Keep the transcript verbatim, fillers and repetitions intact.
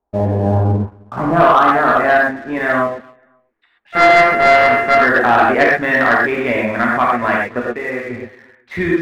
And I know, I know, and, you know, I discovered uh, the X-Men arcade game, and I'm talking like the big two